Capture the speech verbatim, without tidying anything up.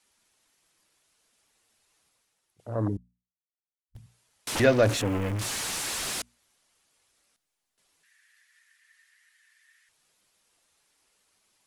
Anladım. Yaz akşamı yani.